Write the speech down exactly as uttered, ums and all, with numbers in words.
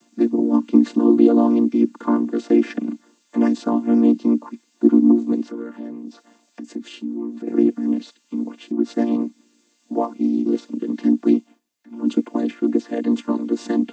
They were walking slowly along in deep conversation, and I saw her making quick little movements of her hands, as if she were very earnest in what she was saying, while he listened intently, and once or twice shook his head in strong dissent.